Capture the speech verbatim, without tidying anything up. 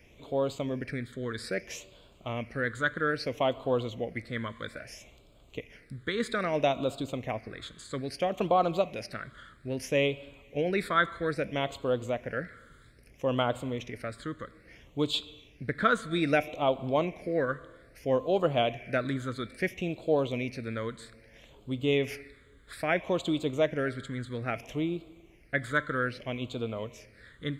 Cores somewhere between four to six uh, per executor, so five cores is what we came up with this. Okay, based on all that, let's do some calculations. So we'll start from bottoms up this time. We'll say only five cores at max per executor for maximum H D F S throughput, which, because we left out one core for overhead, that leaves us with fifteen cores on each of the nodes. We gave five cores to each executors, which means we'll have three executors on each of the nodes. In